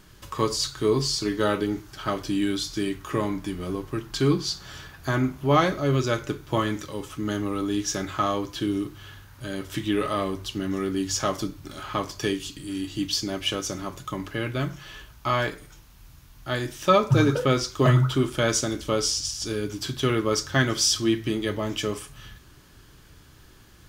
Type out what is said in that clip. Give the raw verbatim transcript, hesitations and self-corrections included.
code skills regarding how to use the Chrome developer tools. And while I was at the point of memory leaks and how to uh, figure out memory leaks, how to how to take heap snapshots and how to compare them, I I thought that it was going too fast, and it was uh, the tutorial was kind of sweeping a bunch of